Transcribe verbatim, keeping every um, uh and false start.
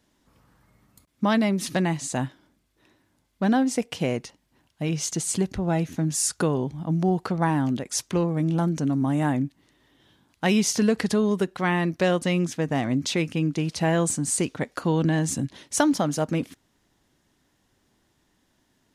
My name's Vanessa. When I was a kid, I used to slip away from school and walk around exploring London on my own. I used to look at all the grand buildings with their intriguing details and secret corners, and sometimes I'd meet